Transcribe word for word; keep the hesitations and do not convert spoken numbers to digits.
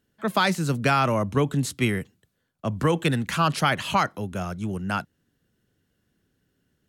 Sacrifices of God are a broken spirit, a broken and contrite heart, O God, you will not